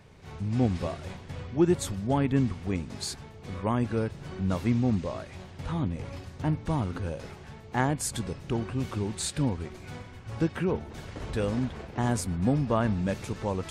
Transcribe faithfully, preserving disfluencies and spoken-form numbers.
Mumbai, with its widened wings, Raigad, Navi Mumbai, Thane and Palghar, adds to the total growth story. The growth, termed as Mumbai Metropolitan